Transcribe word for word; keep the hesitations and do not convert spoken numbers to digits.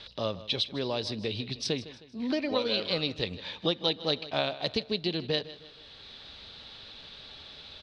of just realizing that he could say literally Whatever. anything. Like, like, like, uh, I think we did a bit